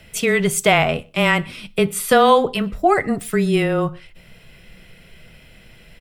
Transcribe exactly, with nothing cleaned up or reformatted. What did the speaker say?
It's here to stay. And it's so important for you